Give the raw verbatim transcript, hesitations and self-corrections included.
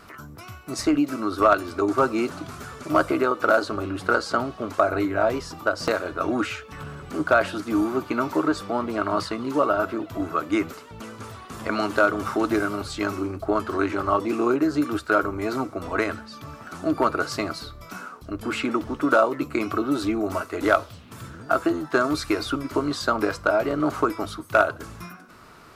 Inserido nos vales da Uvaguete, o material traz uma ilustração com parreirais da Serra Gaúcha, com cachos de uva que não correspondem à nossa inigualável Uvaguete. É montar um folder anunciando o encontro regional de loiras e ilustrar o mesmo com morenas. Um contrassenso, um cochilo cultural de quem produziu o material. Acreditamos que a subcomissão desta área não foi consultada.